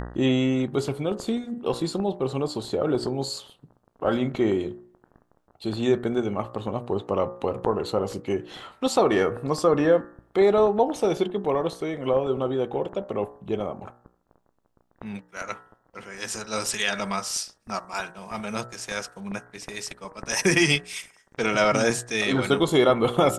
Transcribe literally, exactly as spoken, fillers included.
Y pues al final sí, o sí somos personas sociables, somos alguien que, que sí depende de más personas pues para poder progresar, así que no sabría, no sabría, pero vamos a decir que por ahora estoy en el lado de una vida corta, pero llena de amor. Mm, claro, perfecto. Eso es lo- sería lo más normal, ¿no? A menos que seas como una especie de psicópata. Pero la verdad, Mm, este, Lo estoy bueno. considerando.